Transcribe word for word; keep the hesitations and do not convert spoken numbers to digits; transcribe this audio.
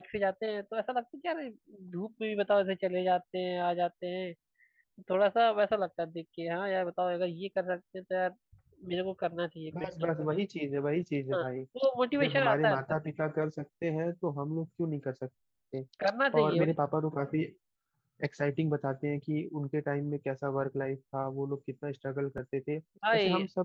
से जाते हैं तो ऐसा लगता है कि यार धूप में भी बताओ ऐसे चले जाते हैं आ जाते हैं। थोड़ा सा वैसा लगता है देख के, हाँ यार बताओ अगर ये कर सकते हैं तो यार मेरे को करना चाहिए कुछ बस ना बस कुछ। वही चीज है, वही चीज है हाँ, भाई। वो जब मोटिवेशन हमारे आता है अंदर। माता पिता कर सकते हैं तो हम लोग क्यों नहीं कर सकते। करना और चाहिए मेरे भाई। पापा तो काफी एक्साइटिंग बताते हैं कि उनके टाइम में कैसा वर्क लाइफ था, वो लोग कितना स्ट्रगल करते थे। वैसे भाई हम सब